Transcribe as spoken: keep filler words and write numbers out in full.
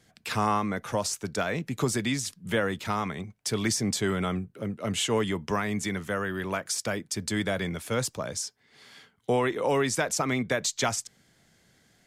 calm across the day, because it is very calming to listen to, and I'm, I'm, I'm sure your brain's in a very relaxed state to do that in the first place? Or, or is that something that's just